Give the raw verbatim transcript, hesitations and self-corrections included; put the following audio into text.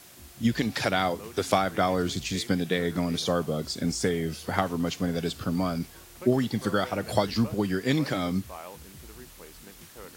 you can cut out the five dollars that you spend a day going to Starbucks and save however much money that is per month, or you can figure out how to quadruple your income